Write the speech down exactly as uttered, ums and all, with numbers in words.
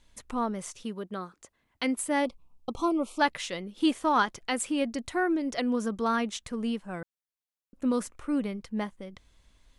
promised he would not, and said, upon reflection, he thought, as he had determined and was obliged to leave her, the most prudent method.